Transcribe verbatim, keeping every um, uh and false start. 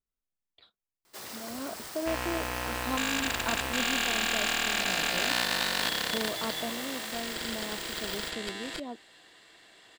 हाँ, तो वैसे हम अपनी ही पॉडकास्ट में आ गए, तो आप पहले ना एक बार मैं आपको सजेस्ट करूँगी कि आप